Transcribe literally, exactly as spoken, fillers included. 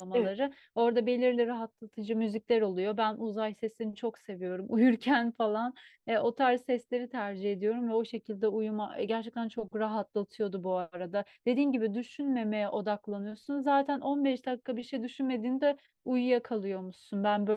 Evet. Orada belirli rahatlatıcı müzikler oluyor. Ben uzay sesini çok seviyorum. Uyurken falan e, o tarz sesleri tercih ediyorum ve o şekilde uyuma e, gerçekten çok rahatlatıyordu bu arada. Dediğin gibi düşünmemeye odaklanıyorsun. Zaten on beş dakika bir şey düşünmediğinde uyuyakalıyormuşsun. Ben